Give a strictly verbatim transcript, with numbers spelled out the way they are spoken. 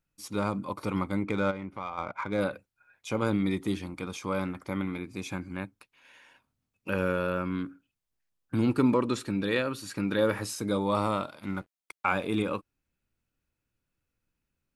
بس دهب اكتر مكان كده ينفع حاجة شبه المديتيشن كده شوية، انك تعمل مديتيشن هناك. أم، ممكن برضو اسكندرية، بس اسكندرية بحس جوها انك عائلي